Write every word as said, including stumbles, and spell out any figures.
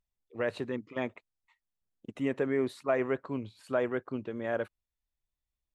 Ratchet and Clank. E tinha também o Sly Raccoon. Sly Raccoon também era.